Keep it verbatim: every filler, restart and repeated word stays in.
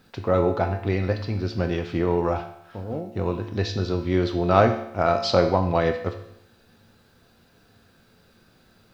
to grow organically in lettings, as many of your uh, mm-hmm. your listeners or viewers will know. Uh, so one way of, of